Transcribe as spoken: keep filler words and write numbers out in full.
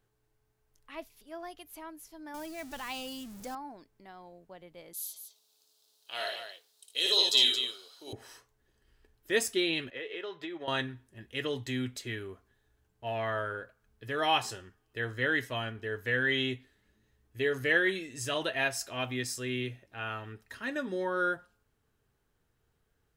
I feel like it sounds familiar, but I don't know what it is. Alright. It'll, it'll do. do. Oof. This game, It'll Do one and It'll Do two are, they're awesome. They're very fun. They're very, they're very Zelda-esque, obviously. Um, kind of more,